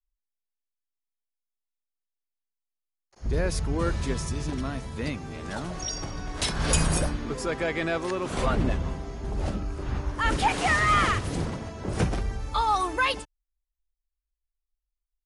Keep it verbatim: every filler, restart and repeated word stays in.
Desk work just isn't my thing, you know? Looks like I can have a little fun now. I'll kick your ass! All right!